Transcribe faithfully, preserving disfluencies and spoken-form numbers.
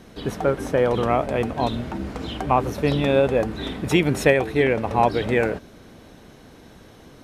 This boat sailed around in, on Martha's Vineyard, and it's even sailed here in the harbour here.